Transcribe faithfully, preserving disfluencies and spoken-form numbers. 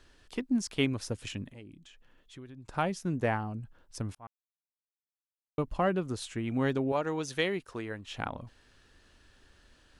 kittens came of sufficient age, she would entice them down some far to a part of the stream where the water was very clear and shallow.